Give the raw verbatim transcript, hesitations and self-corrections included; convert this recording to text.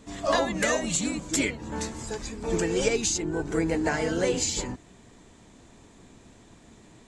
Oh, no, you didn't. Humiliation will bring annihilation.